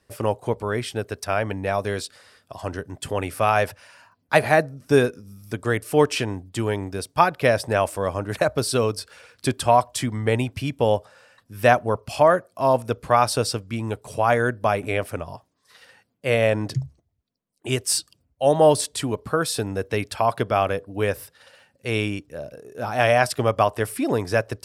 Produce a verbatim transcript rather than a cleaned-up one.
Ethanol Corporation at the time, and now there's one hundred twenty-five. I've had the the great fortune doing this podcast now for one hundred episodes to talk to many people that were part of the process of being acquired by Amphenol. And it's almost to a person that they talk about it with a, uh, I ask them about their feelings at the